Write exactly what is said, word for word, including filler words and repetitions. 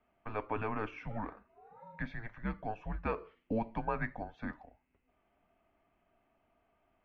a la palabra shura, que significa consulta o toma de consejo.